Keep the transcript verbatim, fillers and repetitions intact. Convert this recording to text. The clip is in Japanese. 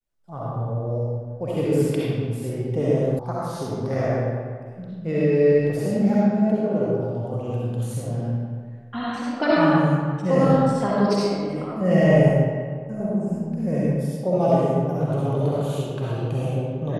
あの、お昼過ぎに着いて、タクシーで、えっと、せんにひゃくメートルぐらいこう登れるんですよね。あ、そこからに、えそこがスタート地点ですか？ええええそこまで、なんかちょっとタクシー借りて乗っ